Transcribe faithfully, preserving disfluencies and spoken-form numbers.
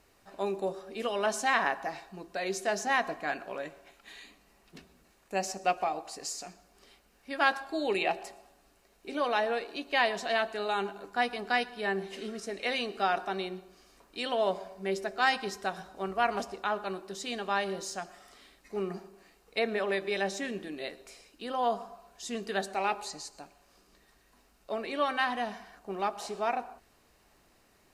onko ilolla säätä, mutta ei sitä säätäkään ole tässä tapauksessa. Hyvät kuulijat, ilolla ei ole ikää, jos ajatellaan kaiken kaikkiaan ihmisen elinkaarta, niin ilo meistä kaikista on varmasti alkanut jo siinä vaiheessa, kun emme ole vielä syntyneet. Ilo syntyvästä lapsesta. On ilo nähdä, kun lapsi varttaa.